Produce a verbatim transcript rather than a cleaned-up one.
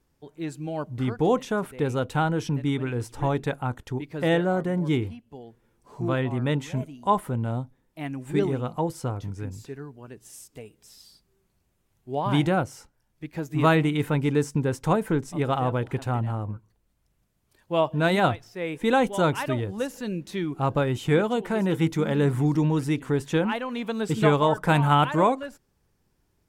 Die Botschaft der satanischen Bibel ist heute aktueller denn je, weil die Menschen offener für ihre Aussagen sind. Wie das? Weil die Evangelisten des Teufels ihre Arbeit getan haben. Naja, vielleicht sagst du jetzt, aber ich höre keine rituelle Voodoo-Musik, Christian. Ich höre auch kein Hard Rock.